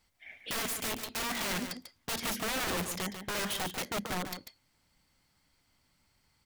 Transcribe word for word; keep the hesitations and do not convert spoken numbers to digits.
He escaped barehanded, but his royal oyster, Marshal Pittencourt,